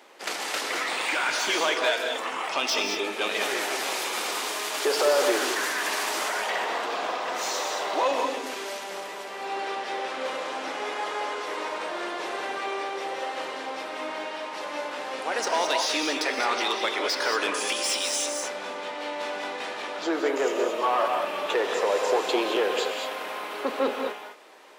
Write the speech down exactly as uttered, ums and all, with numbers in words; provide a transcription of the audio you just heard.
You like that punching move, don't you? Yes, I do. Whoa! Why does all the human technology look like it was covered in feces? Because we've been giving our kick for like fourteen years.